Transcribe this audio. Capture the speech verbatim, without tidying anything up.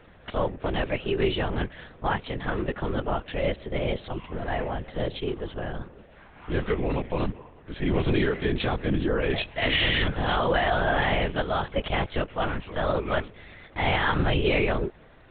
club whenever he was young, and watching him become the box race today is something that I want to achieve as well. You could one up on him, because he wasn't a European champion at your age. Oh well, I have a lot to catch up on still, but I am a year young.